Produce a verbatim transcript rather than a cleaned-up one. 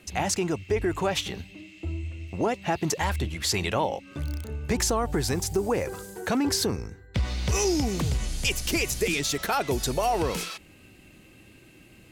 asking a bigger question. What happens after you've seen it all? Pixar presents The Web, coming soon. Ooh, it's Kids Day in Chicago tomorrow.